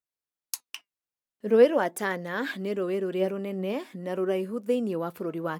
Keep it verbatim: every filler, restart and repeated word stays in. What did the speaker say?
Rũũĩ rwa Tana nĩ rũũĩ rũrĩa rũnene na rũraihu thĩinĩ wa bũrũri wa